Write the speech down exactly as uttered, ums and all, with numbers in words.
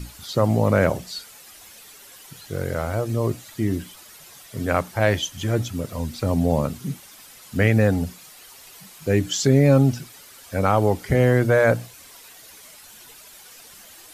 someone else. You say, I have no excuse when I pass judgment on someone, meaning they've sinned, and I will carry that